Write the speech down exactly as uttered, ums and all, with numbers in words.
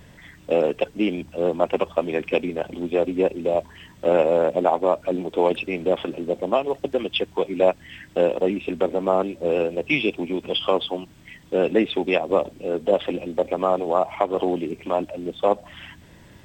تقديم ما تبقى من الكابينة الوزارية إلى الأعضاء المتواجدين داخل البرلمان، وقدمت شكوى إلى رئيس البرلمان نتيجة وجود أشخاصهم ليسوا بأعضاء داخل البرلمان وحضروا لإكمال النصاب.